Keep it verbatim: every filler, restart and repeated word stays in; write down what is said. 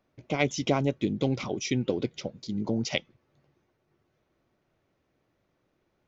街之間一段東頭村道的重建工程